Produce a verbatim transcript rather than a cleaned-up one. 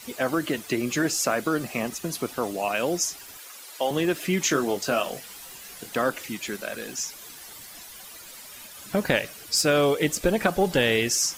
you ever get dangerous cyber enhancements with her wiles? Only the future will tell. The dark future, that is. Okay, so it's been a couple days.